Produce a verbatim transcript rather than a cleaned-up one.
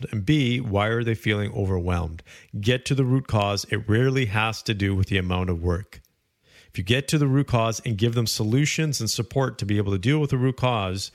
And B, why are they feeling overwhelmed? Get to the root cause. It rarely has to do with the amount of work. If you get to the root cause and give them solutions and support to be able to deal with the root cause,